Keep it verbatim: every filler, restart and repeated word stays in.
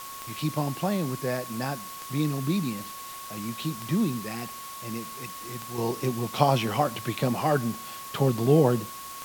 You keep on playing with that and not being obedient. Uh, you keep doing that, and it, it, it will it will cause your heart to become hardened toward the Lord.